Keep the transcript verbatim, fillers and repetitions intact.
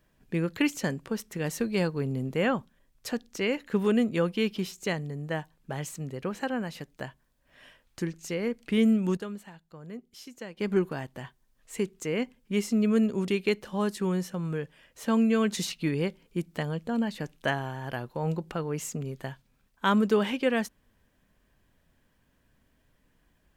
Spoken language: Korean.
미국 크리스천 포스트가 소개하고 있는데요. 첫째, 그분은 여기에 계시지 않는다. 말씀대로 살아나셨다. 둘째, 빈 무덤 사건은 시작에 불과하다. 셋째, 예수님은 우리에게 더 좋은 선물, 성령을 주시기 위해 이 땅을 떠나셨다라고 언급하고 있습니다. 아무도 해결할 수